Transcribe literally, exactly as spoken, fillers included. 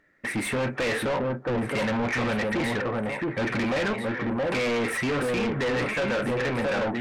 ejercicio de peso tiene muchos beneficios. El primero, que sí o sí debes tratar de incrementar un